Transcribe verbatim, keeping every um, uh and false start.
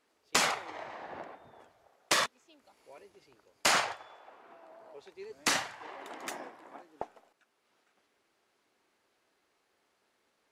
cuarenta y cinco. cuarenta y cinco. José tiene... cuarenta y cinco.